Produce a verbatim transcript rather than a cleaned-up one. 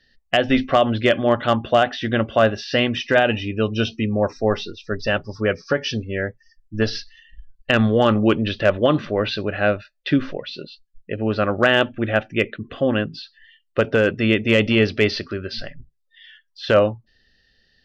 As these problems get more complex, you're going to apply the same strategy. There'll just be more forces. For example, if we had friction here, this M one wouldn't just have one force, it would have two forces. If it was on a ramp, we'd have to get components, but the, the, the idea is basically the same. So